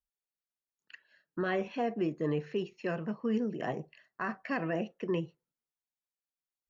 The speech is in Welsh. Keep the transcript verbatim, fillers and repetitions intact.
Mae hefyd yn effeithio ar fy hwyliau ac ar fy egni.